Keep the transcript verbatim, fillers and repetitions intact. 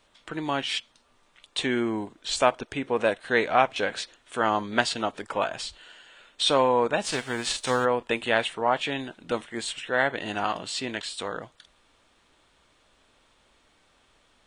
pretty much to stop the people that create objects from messing up the class. So that's it for this tutorial. Thank you guys for watching. Don't forget to subscribe, and I'll see you next tutorial.